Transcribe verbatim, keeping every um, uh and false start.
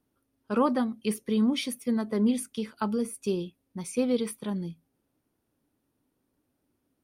Родом из преимущественно тамильских областей на севере страны.